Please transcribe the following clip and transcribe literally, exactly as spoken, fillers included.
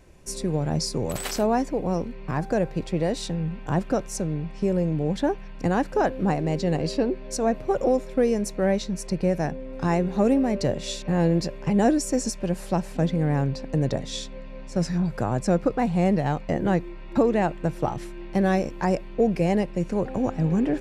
to what I saw. So I thought, well, I've got a petri dish and I've got some healing water and I've got my imagination. So I put all three inspirations together. I'm holding my dish and I noticed there's this bit of fluff floating around in the dish. So I was like, oh God. So I put my hand out and I pulled out the fluff and I, I organically thought, oh, I wonder if